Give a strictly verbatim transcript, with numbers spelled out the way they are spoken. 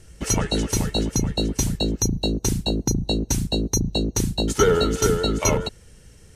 Stairs up.